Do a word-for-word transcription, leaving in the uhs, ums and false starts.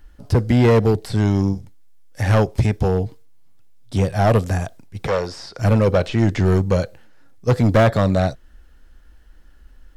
to be able to help people get out of that. Because I don't know about you, Drew, but looking back on that,